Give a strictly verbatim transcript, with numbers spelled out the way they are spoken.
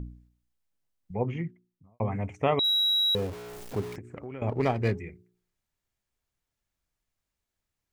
بابجي. اه انا عرفتها. كنت في اولى اولى اعدادي يعني.